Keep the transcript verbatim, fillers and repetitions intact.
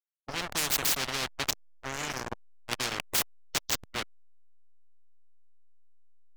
sacerdotes